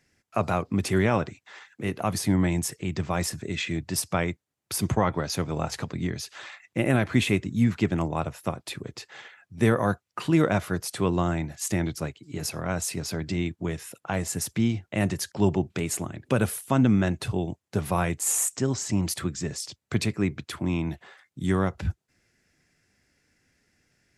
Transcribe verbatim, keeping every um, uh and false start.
about materiality. It obviously remains a divisive issue despite some progress over the last couple of years. And I appreciate that you've given a lot of thought to it. There are clear efforts to align standards like E S R S, E S R D with I S S B and its global baseline. But a fundamental divide still seems to exist, particularly between Europe